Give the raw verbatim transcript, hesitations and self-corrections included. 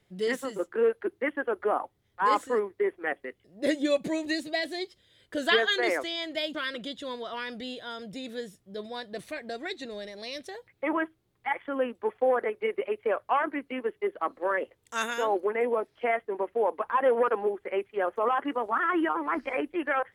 This, this is, is a good, this is a go. I this approve is, this message. You approve this message? Because yes, I understand ma'am. They trying to get you on with R and B um, Divas, the one, the the original in Atlanta. It was actually before they did the A T L. R and B Divas is a brand. Uh-huh. So when they were casting before, but I didn't want to move to A T L. So a lot of people, why you don't like the A T L girl?